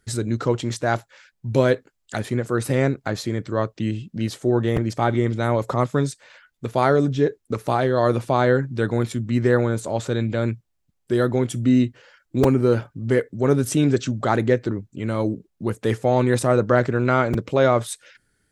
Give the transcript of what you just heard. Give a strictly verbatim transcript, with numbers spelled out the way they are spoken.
This is a new coaching staff, but I've seen it firsthand. I've seen it throughout the these four games, these five games now of conference. The Fire are legit. The Fire are the Fire. They're going to be there when it's all said and done. They are going to be one of the one of the teams that you got to get through. You know, if they fall on your side of the bracket or not in the playoffs,